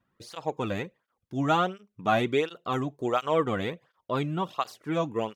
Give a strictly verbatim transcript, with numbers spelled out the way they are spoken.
শিষ্যসকলে পুৰাণ, বাইবেল আৰু কোৰাণৰ দৰে অন্য শাস্ত্ৰীয় গ্ৰন্থ